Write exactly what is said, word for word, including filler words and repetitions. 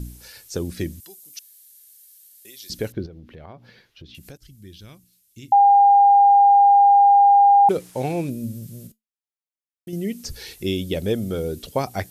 Ça vous fait beaucoup de choses. Et j'espère que ça vous plaira. Je suis Patrick Béja et en minutes, et il y a même trois à